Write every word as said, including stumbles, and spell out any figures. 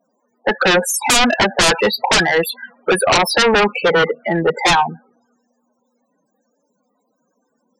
The ghost town of Dodges Corners was also located in the town.